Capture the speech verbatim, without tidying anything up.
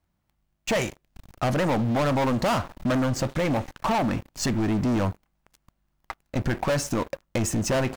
Cioè, avremo buona volontà, ma non sapremo come seguire Dio. E per questo è essenziale